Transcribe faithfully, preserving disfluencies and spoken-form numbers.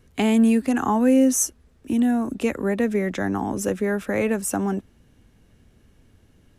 And you can always, you know, get rid of your journals if you're afraid of someone